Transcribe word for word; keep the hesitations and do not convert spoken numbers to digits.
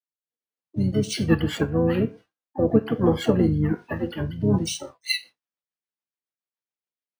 Il décide de se venger en retournant sur les lieux avec un bidon d'essence.